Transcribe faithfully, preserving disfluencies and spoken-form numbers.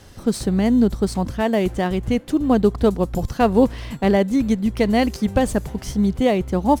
Cette semaine, notre centrale a été arrêtée tout le mois d'octobre pour travaux. La digue du canal qui passe à proximité a été renforcée.